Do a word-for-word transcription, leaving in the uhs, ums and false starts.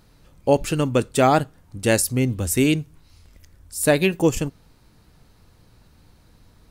Option number चार jasmine Bhasin. Second question